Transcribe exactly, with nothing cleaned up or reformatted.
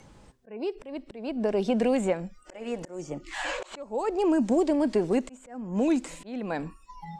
Привіт, привіт, привіт, дорогі друзі! Привіт, друзі! Сьогодні ми будемо дивитися мультфільми.